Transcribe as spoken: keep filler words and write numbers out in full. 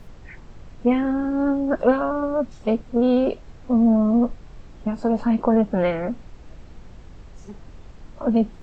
いやー、うわー、素敵。うん。いや、それ最高ですね。めっ